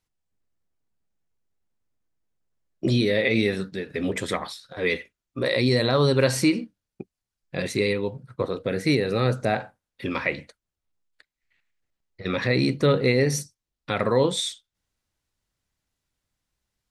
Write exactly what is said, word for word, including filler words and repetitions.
Y hay de, de- de muchos lados. A ver, ahí del lado de Brasil, a ver si hay algo, cosas parecidas, ¿no? Está el majadito. El majadito es arroz